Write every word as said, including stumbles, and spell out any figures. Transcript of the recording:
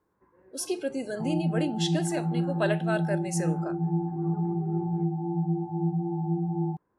उसकी प्रतिद्वंदी ने बड़ी मुश्किल से अपने को पलटवार करने से रोका।